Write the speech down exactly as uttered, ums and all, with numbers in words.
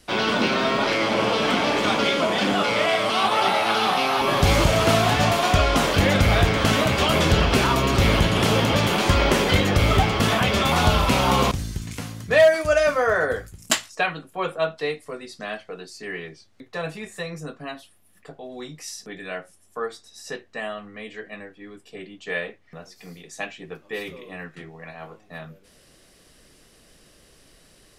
It's time for the fourth update for the Smash Brothers series. We've done a few things in the past couple of weeks. We did our first sit-down major interview with K D J. That's going to be essentially the big interview we're going to have with him.